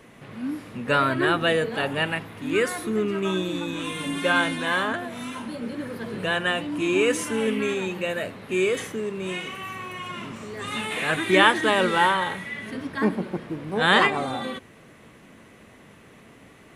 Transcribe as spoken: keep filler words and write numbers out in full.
गाना बजता, गाना के सुनी, गाना गाना के सुनी, गाना के सुनी। यार प्यास लगल बा।